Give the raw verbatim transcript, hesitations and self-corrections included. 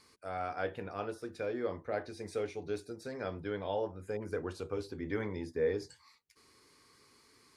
Uh, I can honestly tell you I'm practicing social distancing. I'm doing all of the things that we're supposed to be doing these days.